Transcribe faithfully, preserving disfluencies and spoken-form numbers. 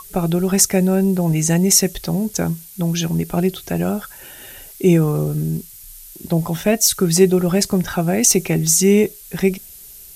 par Dolores Cannon dans les années soixante-dix, donc j'en ai parlé tout à l'heure. Et euh, donc en fait, ce que faisait Dolores comme travail, c'est qu'elle faisait ré-